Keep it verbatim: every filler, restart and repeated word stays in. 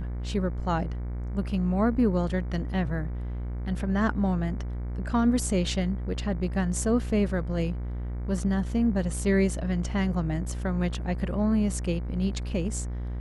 she replied, looking more bewildered than ever, and from that moment the conversation, which had begun so favorably, was nothing but a series of entanglements from which I could only escape in each case